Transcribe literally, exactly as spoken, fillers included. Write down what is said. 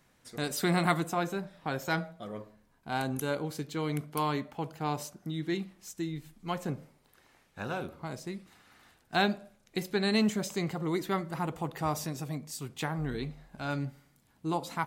Uh, Swinghand Advertiser. Hi, Sam. Hi, Ron. And uh, also joined by podcast newbie Steve Myton. Hello. Hi, Steve. Um, it's been an interesting couple of weeks. We haven't had a podcast since I think sort of January. Um, lots happened.